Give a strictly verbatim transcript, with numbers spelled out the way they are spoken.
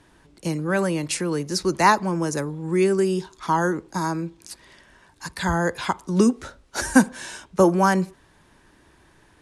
And really and truly, this was that one was a really hard um, a car hard loop, but one